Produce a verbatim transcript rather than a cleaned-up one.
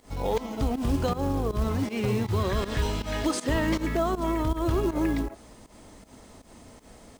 oldum galiba bu sevdanın